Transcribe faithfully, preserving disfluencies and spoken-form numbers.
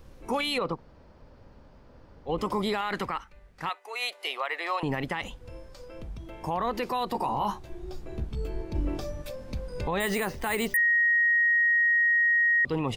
こいい男。男気があるとか、かっこいいって言われるようになりたい。空手家とか？親父がスタイリストにも